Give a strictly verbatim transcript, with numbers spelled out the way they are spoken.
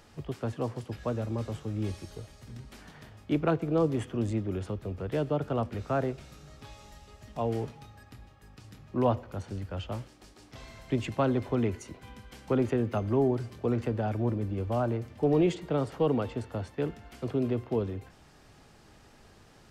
Tot castelul a fost ocupat de armata sovietică. Ei, practic, n-au distrus zidurile sau tâmpăria, doar că la plecare au luat, ca să zic așa, principalele colecții. Colecția de tablouri, colecția de armuri medievale. Comuniștii transformă acest castel într-un depozit